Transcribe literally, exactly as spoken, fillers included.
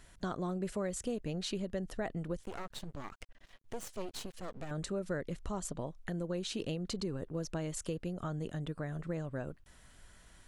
Not long before escaping, she had been threatened with the auction block. This fate she felt bound to avert if possible, and the way she aimed to do it was by escaping on the Underground Railroad.